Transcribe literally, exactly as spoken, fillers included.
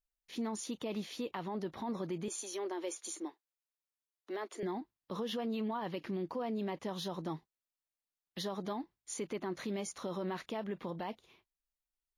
financiers qualifiés avant de prendre des décisions d'investissement. Maintenant, rejoignez-moi avec mon co-animateur Jordan. Jordan, c'était un trimestre remarquable pour B A C.